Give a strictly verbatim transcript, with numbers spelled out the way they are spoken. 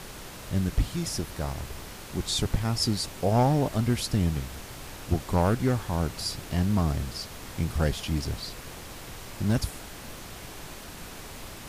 And the peace of God, which surpasses all understanding, will guard your hearts and minds in Christ Jesus. And that's